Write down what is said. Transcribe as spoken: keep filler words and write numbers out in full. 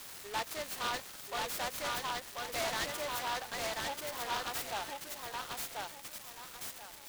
लाचे झाड, पळसाचे झाड, पेराचे झाड, पेराचे झाड असता, खूप झाडां असता.